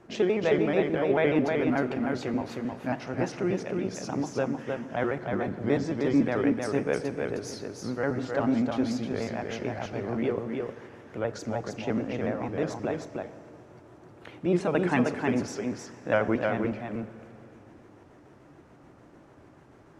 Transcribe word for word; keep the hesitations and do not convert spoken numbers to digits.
Actually, they made their way into the American Museum of Natural History. Some of them, I recommend visiting their exhibit. It's very stunning to see they actually have a real black smoker chimney there on display. These are the kinds of things that we can